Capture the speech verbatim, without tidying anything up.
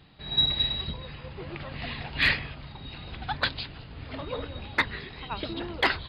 小马。